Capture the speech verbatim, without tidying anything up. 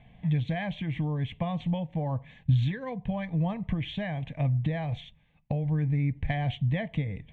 disasters were responsible for zero point one percent of deaths over the past decade.